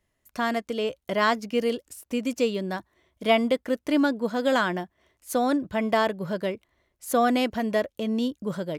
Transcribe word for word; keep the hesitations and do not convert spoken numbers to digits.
സ്ഥാനത്തിലെ രാജ്ഗിറിൽ സ്ഥിതി ചെയ്യുന്ന രണ്ട് കൃത്രിമ ഗുഹകളാണ് സോൻ ഭണ്ഡാർ ഗുഹകൾ, സോനെ ഭന്ദർ എന്നീ ഗുഹകൾ.